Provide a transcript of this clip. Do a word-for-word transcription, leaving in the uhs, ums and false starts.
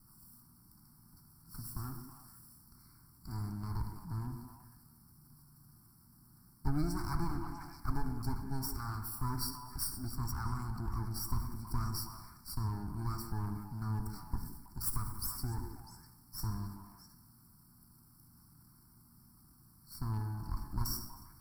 confirm, and let it go. The reason I didn't, I didn't get this uh, first is because I wanted to do other stuff with you guys, so you guys will know the stuff still. So, so let's